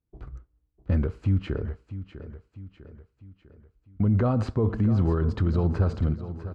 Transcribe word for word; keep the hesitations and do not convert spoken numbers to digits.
and a future. When God spoke these words to his Old Testament